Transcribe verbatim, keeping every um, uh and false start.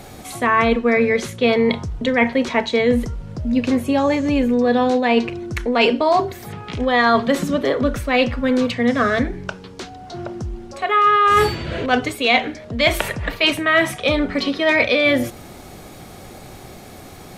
side where your skin directly touches, you can see all of these little like light bulbs. Well, this is what it looks like when you turn it on. Ta-da! Love to see it. This face mask in particular is